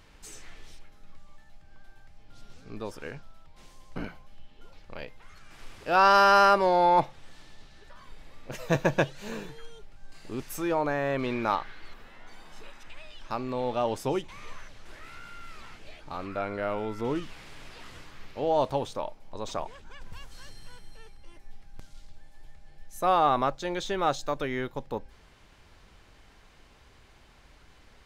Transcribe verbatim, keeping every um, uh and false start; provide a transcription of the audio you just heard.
どうする？はい。あーもう打つよねみんな。反応が遅い。判断が遅い。おお、倒した。外した。さあマッチングしましたということ